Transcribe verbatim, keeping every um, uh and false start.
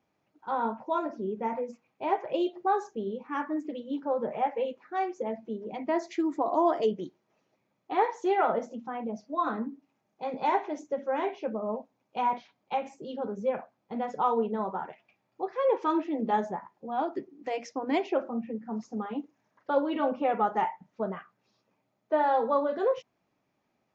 uh, quality, that is F A plus B happens to be equal to F A times F B, and that's true for all A B. F zero is defined as one, and F is differentiable at x equal to zero, and that's all we know about it. What kind of function does that? Well, the, the exponential function comes to mind, but we don't care about that for now. The, what we're going to